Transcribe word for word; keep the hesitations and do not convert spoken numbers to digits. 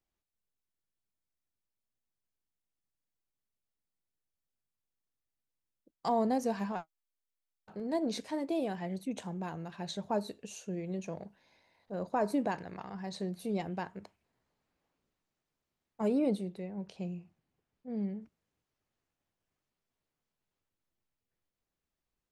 哦，那就还好。那你是看的电影还是剧场版的，还是话剧，属于那种呃话剧版的吗？还是剧演版的？哦，音乐剧，对，OK。嗯，